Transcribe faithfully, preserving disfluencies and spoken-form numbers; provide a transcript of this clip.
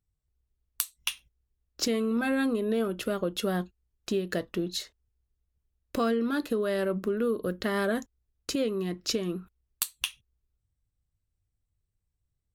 Ceng ma rangine ocwak ocwak tye ka tuc. Pol ma kiwero bulu otara tye inget ceng.